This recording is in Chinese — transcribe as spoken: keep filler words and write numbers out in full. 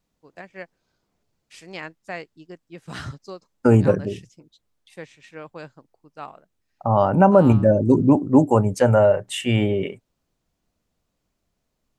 但是十年在一个地方做同样的事情，确实是会很枯燥的。啊、那么你的，如如如果你真的去